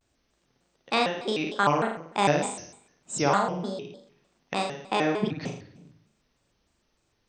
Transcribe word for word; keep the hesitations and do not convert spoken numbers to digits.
N A R S, Xiaomi, and Airwick.